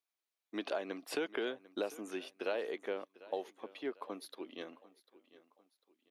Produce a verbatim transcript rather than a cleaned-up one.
Mit einem Zirkel lassen sich Dreiecke auf Papier konstruieren.